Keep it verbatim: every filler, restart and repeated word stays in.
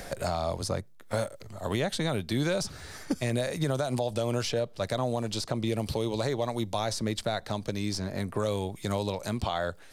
uh, was like, uh, are we actually going to do this? And, uh, you know, that involved ownership. Like, I don't want to just come be an employee. Well, hey, why don't we buy some H V A C companies and, and grow, you know, a little empire?